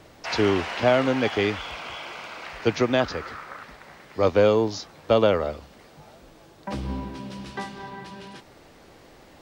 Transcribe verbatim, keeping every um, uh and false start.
to Karen and Nicky, the dramatic Ravel's Bolero.